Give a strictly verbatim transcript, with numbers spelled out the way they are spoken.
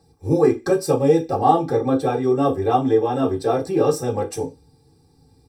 હું એક જ સમયે તમામ કર્મચારીઓના વિરામ લેવાના વિચારથી અસહમત છું.